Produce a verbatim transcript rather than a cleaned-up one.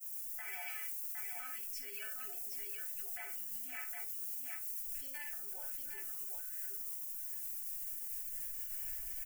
แต่แต่ก็ติดเชื้อเยอะอยู่เชื้อเยอะอยู่แต่ทีนี้เนี่ยแต่ทีนี้เนี่ยที่น่ากังวลที่น่ากังวลคือ